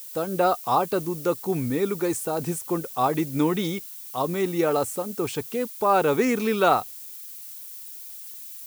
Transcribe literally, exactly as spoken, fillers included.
ತಂಡ ಆಟದುದ್ದಕ್ಕೂ ಮೇಲುಗೈ ಸಾಧಿಸ್ಕೊಂಡ್ ಆಡಿದ್ನೋಡಿ ಅಮೇಲಿಯಾಳ ಸಂತೋಷಕ್ಕೆ ಪಾರವೇ ಇರ್ಲಿಲ್ಲ.